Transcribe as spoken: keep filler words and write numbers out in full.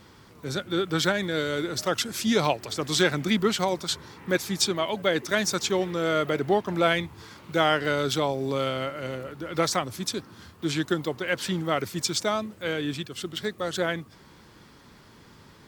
Er zijn uh, straks vier haltes. Dat wil zeggen drie bushaltes met fietsen. Maar ook bij het treinstation, uh, bij de Borkumlijn, daar, uh, zal, uh, uh, daar staan de fietsen. Dus je kunt op de app zien waar de fietsen staan. Uh, je ziet of ze beschikbaar zijn.